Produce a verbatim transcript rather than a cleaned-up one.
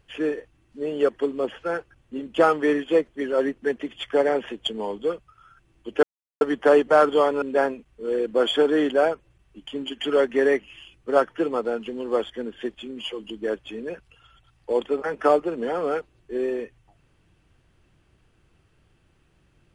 yapılmasına imkan verecek bir aritmetik çıkaran seçim oldu. Bu tabii Tayyip Erdoğan'ın e, başarıyla ikinci tura gerek bıraktırmadan Cumhurbaşkanı seçilmiş olduğu gerçeğini ortadan kaldırmıyor ama e,